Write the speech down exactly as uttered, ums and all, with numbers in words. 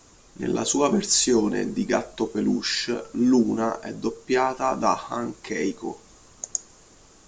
Nella sua versione di gatto peluche, Luna è doppiata da Han Keiko.